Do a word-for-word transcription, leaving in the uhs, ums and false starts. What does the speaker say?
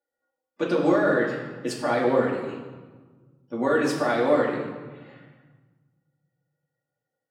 But the Word is priority. The Word is priority.